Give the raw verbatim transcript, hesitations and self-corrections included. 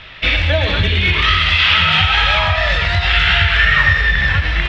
Philippines.